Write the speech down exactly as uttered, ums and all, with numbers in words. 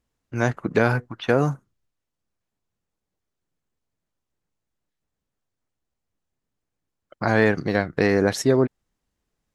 ¿No has escu- ¿Ya has escuchado? A ver, mira, eh, la arcilla